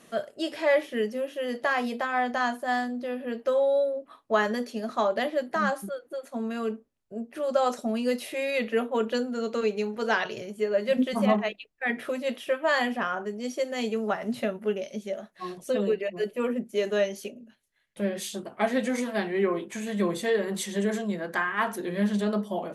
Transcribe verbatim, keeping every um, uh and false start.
呃，一开始就是大一、大二、大三，就是都玩的挺好，但是大四自从没有嗯住到同一个区域之后，真的都已经不咋联系了。就之前还一块儿出去吃饭啥的，就现在已经完全不联系了。嗯，所以我觉得对就是阶段性的。对，是的，而且就是感觉有，就是有些人其实就是你的搭子，有些是真的朋友。